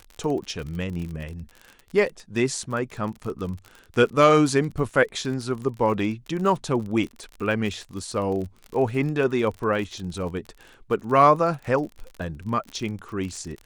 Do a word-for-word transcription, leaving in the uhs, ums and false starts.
torture many men. Yet this may comfort them, that those imperfections of the body do not a whit blemish the soul, or hinder the operations of it, but rather help and much increase it.